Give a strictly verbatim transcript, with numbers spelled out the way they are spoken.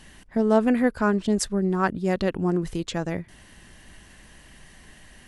Her love and her conscience were not yet at one with each other.